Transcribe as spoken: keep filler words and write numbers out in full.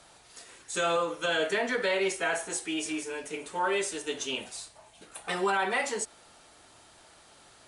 So the Dendrobates, that's the species, and the Tinctorius is the genus. And when I mentioned